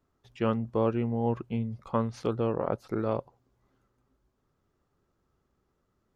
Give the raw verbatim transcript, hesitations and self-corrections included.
John Barrymore in Counselor at Law.